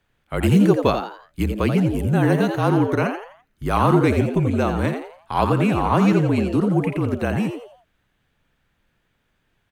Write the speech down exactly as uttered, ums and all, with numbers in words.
அடேங்கப்பா, என் பையன் என்ன அழகா கார் ஓட்டுறான். யாரோட ஹெல்ப்பும் இல்லாம அவனே ஆயிரம் மைல் தூரம் ஓட்டிட்டு வந்துட்டானே.